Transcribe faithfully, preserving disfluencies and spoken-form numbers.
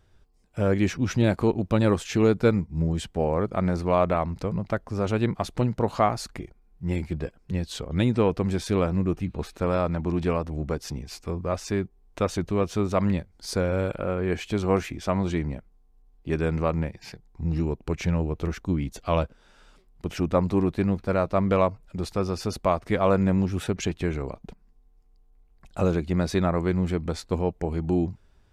když už mě jako úplně rozčiluje ten můj sport a nezvládám to, no tak zařadím aspoň procházky někde, něco. Není to o tom, že si lehnu do té postele a nebudu dělat vůbec nic. To asi ta situace za mě se ještě zhorší. Samozřejmě, jeden, dva dny si můžu odpočinout o trošku víc, ale potřebuji tam tu rutinu, která tam byla, dostat zase zpátky, ale nemůžu se přetěžovat. Ale řekněme si na rovinu, že bez toho pohybu